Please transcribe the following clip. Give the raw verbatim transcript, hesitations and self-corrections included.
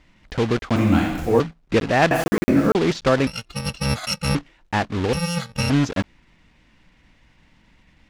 October twenty-ninth, or get it ad-free and early starting at Lawrence and